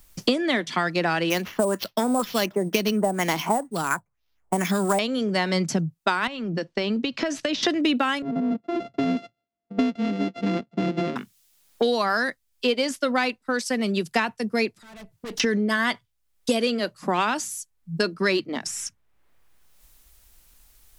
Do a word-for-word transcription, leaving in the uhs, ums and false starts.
in their target audience. So it's almost like you're getting them in a headlock and haranguing them into buying the thing because they shouldn't be buying. Or it is the right person and you've got the great product, but you're not getting across the greatness.